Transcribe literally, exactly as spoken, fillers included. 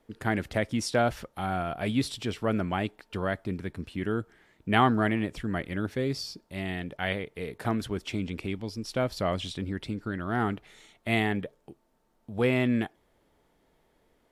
kind of techie stuff. Uh, I used to just run the mic direct into the computer. Now I'm running it through my interface, and I it comes with changing cables and stuff. So I was just in here tinkering around. And when